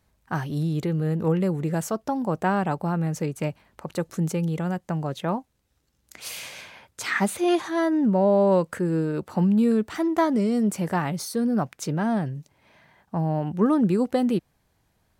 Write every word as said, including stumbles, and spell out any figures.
아, 이 이름은 원래 우리가 썼던 거다라고 하면서 이제 법적 분쟁이 일어났던 거죠. 자세한 뭐 그 법률 판단은 제가 알 수는 없지만 어, 물론 미국 밴드